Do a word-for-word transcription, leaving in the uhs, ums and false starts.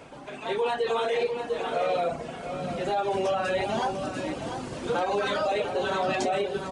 Ikulan Januari kita memulai tahun yang baik dengan awal yang baik.